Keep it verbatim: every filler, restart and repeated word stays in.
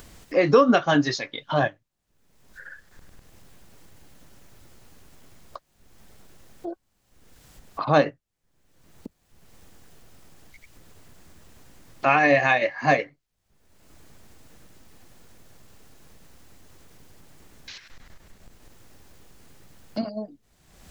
え、どんな感じでしたっけ？はい。はい。はいはいはい。うんうん。